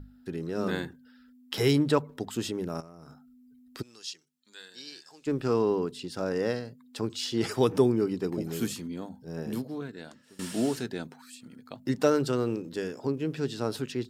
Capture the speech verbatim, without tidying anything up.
드리면 네. 개인적 복수심이나 분노심이 네. 홍준표 지사의 정치 원동력이 되고 있는 복수심이요? 네. 누구에 대한 무엇에 대한 복수심입니까? 일단은 저는 이제 홍준표 지사는 솔직히